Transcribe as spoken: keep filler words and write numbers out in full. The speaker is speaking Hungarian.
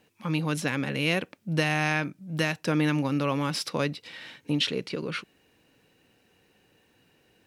ami hozzám elér, de, de ettől mi nem gondolom azt, hogy nincs létjogos.